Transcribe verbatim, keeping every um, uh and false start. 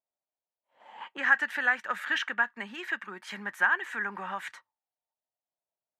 Ihr hattet vielleicht auf frisch gebackene Hefebrötchen mit Sahnefüllung gehofft.